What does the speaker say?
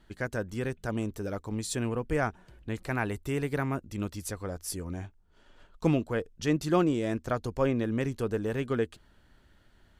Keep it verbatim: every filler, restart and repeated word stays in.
pubblicata direttamente dalla Commissione europea nel canale Telegram di Notizia Colazione. Comunque, Gentiloni è entrato poi nel merito delle regole che